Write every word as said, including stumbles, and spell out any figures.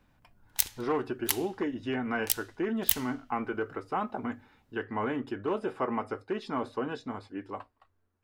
Жовті пігулки є найефективнішими антидепресантами як маленькі дози фармацевтичного сонячного світла.